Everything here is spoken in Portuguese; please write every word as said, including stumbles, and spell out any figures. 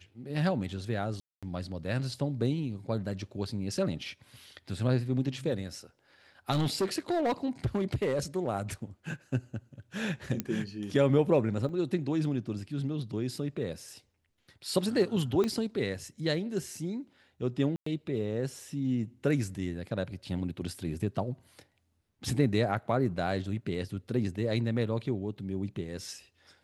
Realmente, as V As mais modernas estão bem, com qualidade de cor assim, excelente. Então você não vai ver muita diferença. A não ser que você coloque um, um I P S do lado. Entendi. Que é o meu problema. Sabe? Eu tenho dois monitores aqui, os meus dois são I P S. Só pra você entender, os dois são I P S. E ainda assim, eu tenho um I P S três D. Naquela época que tinha monitores três D e tal. Pra você entender, a qualidade do I P S do três D ainda é melhor que o outro meu I P S